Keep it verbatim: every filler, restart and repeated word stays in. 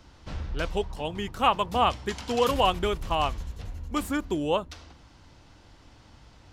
และพกของมีค่ามากๆติดตัวระหว่างเดินทางเมื่อซื้อตั๋ว